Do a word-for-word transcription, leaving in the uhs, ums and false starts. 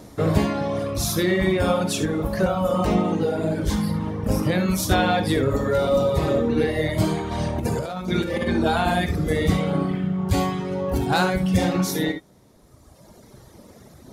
See your true colors inside you're ugly. You're ugly like me. I can see